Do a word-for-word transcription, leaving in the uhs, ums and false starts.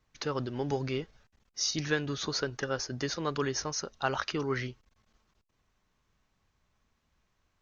De Montbourguet, Sylvain Douceau s'intéresse dès son adolescence à l'archéologie.